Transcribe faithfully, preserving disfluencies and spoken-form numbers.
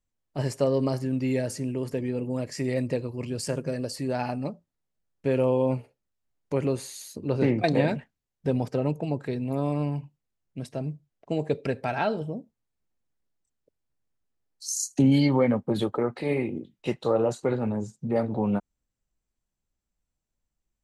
Has estado más de un día sin luz debido a algún accidente que ocurrió cerca de la ciudad, ¿no? Pero pues los, los de Sí, claro. España demostraron como que no, no están como que preparados, ¿no? Sí, bueno, pues yo creo que, que todas las personas de alguna